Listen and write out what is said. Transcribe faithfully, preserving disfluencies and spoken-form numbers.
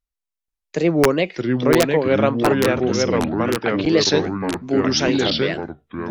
Tribu honek Troiako Gerran parte hartu zuen, Akilesen buruzagitzapean.